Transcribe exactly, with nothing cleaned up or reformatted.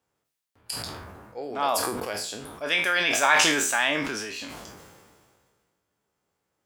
Oh, no. That's a good question. I think they're in exactly the same position.